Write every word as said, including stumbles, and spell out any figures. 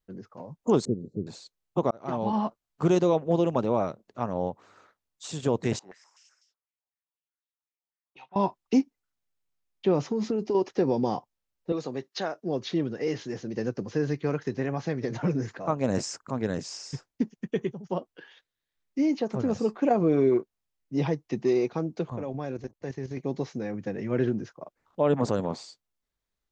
ですか？そうです、そうです、そうです。とか、あの、やば。グレードが戻るまでは、あの、出場停止です。やば。え、じゃあそうすると、例えばまあ、それこそめっちゃもうチームのエースですみたいになっても成績悪くて出れませんみたいになるんですか？ 関係ないです。関係ないです。やば。え、じゃあ例えばその関係ないです。クラブに入ってて、監督はい。からお前ら絶対成績落とすなよみたいな言われるんですか？あります、あります。